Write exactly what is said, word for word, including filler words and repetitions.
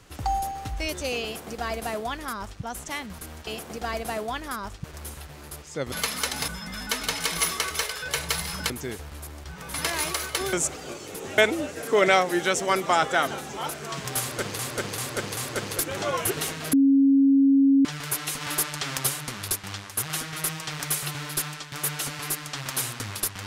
thirty divided by one half plus ten. eight divided by one half. seven. two. Alright. Then, Kona, we just one part up.